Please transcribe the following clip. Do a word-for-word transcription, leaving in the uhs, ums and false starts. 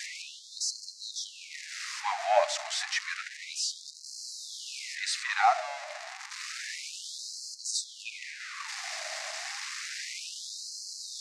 Uma voz com sentimento de vez. Inspirado.